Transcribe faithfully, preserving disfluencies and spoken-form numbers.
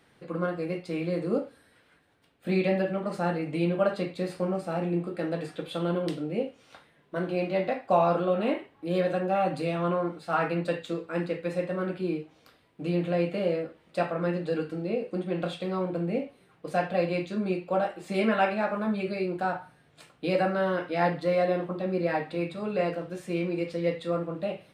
ఇప్పుడు మనకైతే చేయలేదు. ఫ్రీ టైం దొరికినప్పుడు ఒకసారి దీన్ని కూడా చెక్ చేసుకోండి. ఒకసారి లింక్ కింద డిస్క్రిప్షన్లోనే ఉంటుంది. మనకి ఏంటి అంటే కారులోనే ఏ విధంగా జీవనం సాగించవచ్చు అని చెప్పేసి అయితే మనకి దీంట్లో అయితే చెప్పడం అయితే జరుగుతుంది. కొంచెం ఇంట్రెస్టింగ్గా ఉంటుంది, ఒకసారి ట్రై చేయొచ్చు. మీకు కూడా సేమ్ అలాగే కాకుండా మీకు ఇంకా ఏదన్నా యాడ్ చేయాలి అనుకుంటే మీరు యాడ్ చేయొచ్చు, లేకపోతే సేమ్ ఇదే చేయొచ్చు అనుకుంటే